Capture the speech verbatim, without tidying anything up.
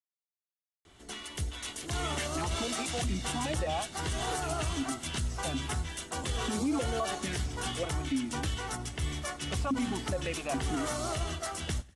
Now some people can try that, and we don't know if there's what it would be. But some people said maybe that's true.